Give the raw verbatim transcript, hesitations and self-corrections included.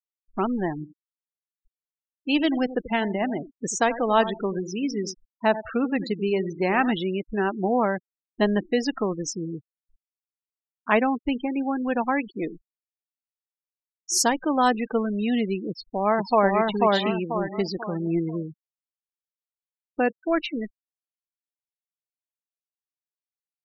from them. Even with the pandemic, the psychological diseases have proven to be as damaging, if not more, than the physical disease. I don't think anyone would argue. Psychological immunity is far it's harder far to harder, achieve harder, than physical harder. immunity. But fortunately,